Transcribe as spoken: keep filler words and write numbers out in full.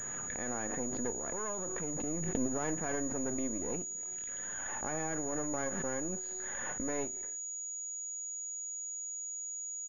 and I painted it white. For all the paintings and design patterns on the B B eight, I had one of my friends make